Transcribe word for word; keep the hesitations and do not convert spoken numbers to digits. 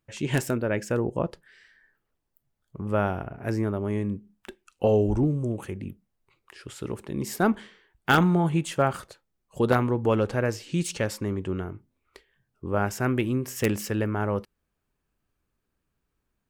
هستم در اکثر اوقات و از این آدمای آروم و خیلی شسته رفته نیستم، اما هیچ وقت خودم رو بالاتر از هیچ کس نمیدونم و اصلا به این سلسله مراتب